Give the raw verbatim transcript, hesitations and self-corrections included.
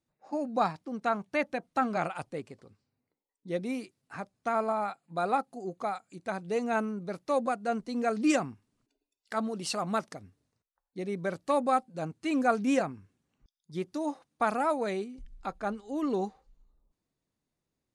hubah tuntang tetep tanggar ate ketun. Jadi hatala balaku uka itah dengan bertobat dan tinggal diam, kamu diselamatkan. Jadi bertobat dan tinggal diam. Jitu parawai akan uluh